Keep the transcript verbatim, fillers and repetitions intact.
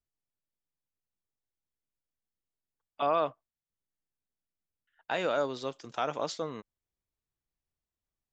اه، ايوه ايوه بالظبط. انت عارف اصلا